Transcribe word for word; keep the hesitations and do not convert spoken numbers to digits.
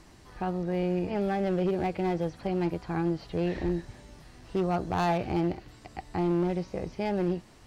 probably in London, but he didn't recognize I was playing my guitar on the street, and he walked by and I noticed it was him, and he